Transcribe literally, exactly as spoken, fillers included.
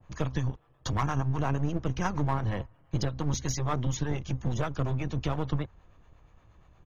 करते हो? तुम्हारा रब्बुल आलमीन पर क्या गुमान है कि जब तुम उसके सिवा दूसरे की पूजा करोगे तो क्या वो तुम्हें